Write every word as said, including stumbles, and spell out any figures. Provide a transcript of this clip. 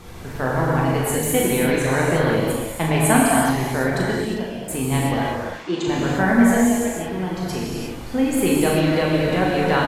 refer to one of its subsidiaries or affiliates, and may sometimes refer to the P W C network. Each member firm is a separate legal entity. Please see w w w dot